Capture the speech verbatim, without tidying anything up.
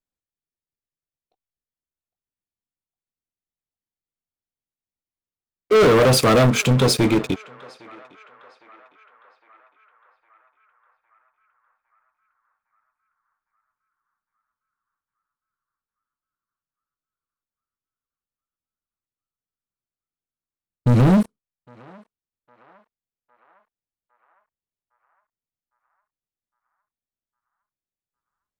Ja, aber das war dann bestimmt das Veggie. Mhm.